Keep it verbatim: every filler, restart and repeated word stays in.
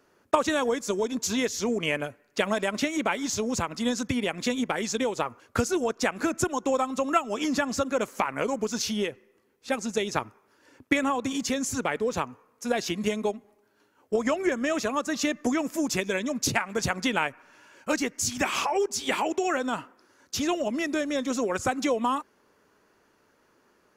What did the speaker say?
到现在为止，我已经执业十五年了，讲了两千一百一十五场，今天是第两千一百一十六场。可是我讲课这么多当中，让我印象深刻的反而都不是企业，像是这一场，编号第一千四百多场，这在行天宫。我永远没有想到这些不用付钱的人用抢的抢进来，而且挤得好挤好多人啊！其中我面对面就是我的三舅妈。